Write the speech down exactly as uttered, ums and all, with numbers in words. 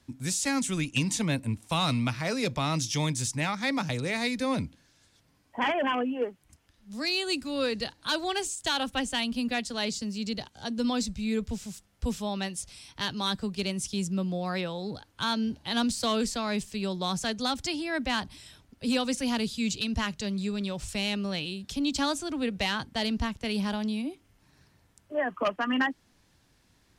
this sounds really intimate and fun. Mahalia Barnes joins us now. Hey, Mahalia, how you doing? Hey, how are you? Really good. I want to start off by saying congratulations. You did uh, the most beautiful f- performance at Michael Gudinski's memorial. Um, and I'm so sorry for your loss. I'd love to hear about, he obviously had a huge impact on you and your family. Can you tell us a little bit about that impact that he had on you? Yeah, of course. I mean, I